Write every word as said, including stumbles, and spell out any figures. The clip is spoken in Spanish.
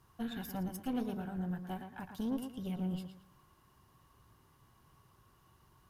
las razones que le llevaron a matar a King y a Benji.